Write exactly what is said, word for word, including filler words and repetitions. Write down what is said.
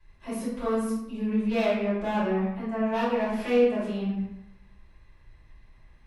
I suppose you revere your brother, and are rather afraid of him.